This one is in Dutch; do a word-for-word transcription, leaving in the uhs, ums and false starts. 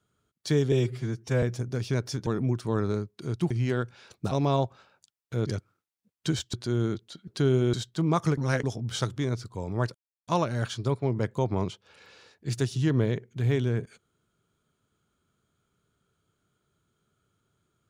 twee weken de tijd dat je net moet worden uh, toe hier. Nou, allemaal uh, ja, te, te, te, te, te makkelijk nog om straks binnen te komen. Maar het allerergste, en dan kom ik bij Koopmans, is dat je hiermee de hele